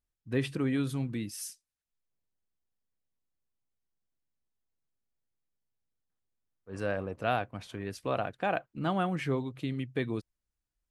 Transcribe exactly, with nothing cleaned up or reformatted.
Destruir os zumbis. Pois é, letra A, construir e explorar. Cara, não é um jogo que me pegou.